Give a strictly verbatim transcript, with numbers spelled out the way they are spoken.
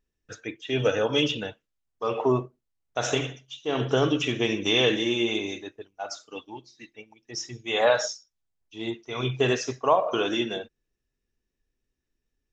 perspectiva, realmente, né? O banco está sempre tentando te vender ali determinados produtos e tem muito esse viés de ter um interesse próprio ali, né?